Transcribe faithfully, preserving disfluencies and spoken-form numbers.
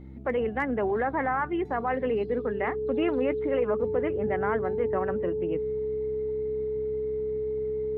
அடிப்படையில் தான் இந்த உலகளாவிய சவால்களை எதிர்கொள்ள புதிய முயற்சிகளை வகுப்பதில் இந்த நாள் வந்து கவனம் செலுத்தியது.